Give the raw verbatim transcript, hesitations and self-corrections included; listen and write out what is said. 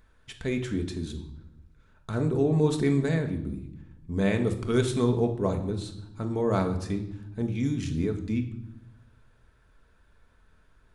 patriotism, and almost invariably men of personal uprightness and morality, and usually of deep